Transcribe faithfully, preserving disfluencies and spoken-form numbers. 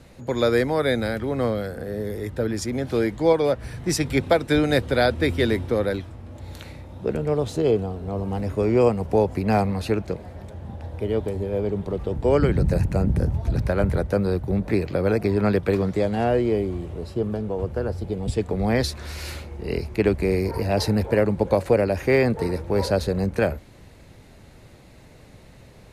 Por la demora en algunos eh, establecimientos de Córdoba, dice que es parte de una estrategia electoral. Bueno, no lo sé, no, no lo manejo yo, no puedo opinar, ¿no es cierto? Creo que debe haber un protocolo y lo, tratan, lo estarán tratando de cumplir. La verdad es que yo no le pregunté a nadie y recién vengo a votar, así que no sé cómo es. Eh, creo que hacen esperar un poco afuera a la gente y después hacen entrar.